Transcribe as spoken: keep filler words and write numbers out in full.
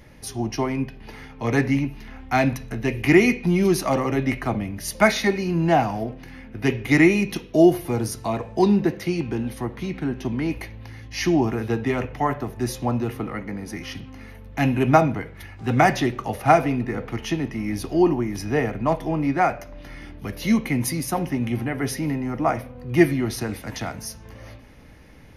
who joined already, and the great news are already coming. Especially now, the great offers are on the table for people to make sure that they are part of this wonderful organization. And remember, the magic of having the opportunity is always there. Not only that, but you can see something you've never seen in your life. Give yourself a chance.